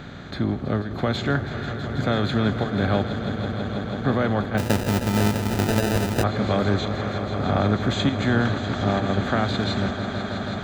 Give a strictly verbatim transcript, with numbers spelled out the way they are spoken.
to a requester. We thought it was really important to help provide more context and talk about is uh, the procedure, uh, the process, and the